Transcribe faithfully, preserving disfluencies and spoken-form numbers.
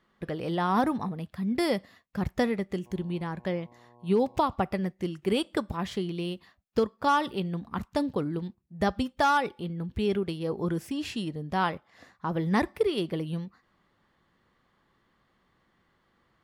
எல்லாரும் அவனை கண்டு கர்த்தரிடத்தில் திரும்பினார்கள். யோப்பா பட்டணத்தில் கிரேக்கு பாஷையிலே தொற்கால் என்னும் அர்த்தம் கொள்ளும் தபித்தாள் என்னும் பேருடைய ஒரு சீஷி இருந்தாள். அவள் நற்கிரியைகளையும்